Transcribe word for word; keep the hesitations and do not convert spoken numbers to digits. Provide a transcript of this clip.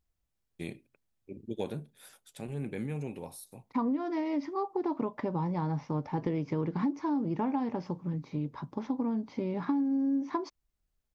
모르거든. 그래서 작년에 몇 명 정도 왔어? 작년에 생각보다 그렇게 많이 안 왔어. 다들 이제 우리가 한참 일할 나이라서 그런지 바빠서 그런지 한 삼십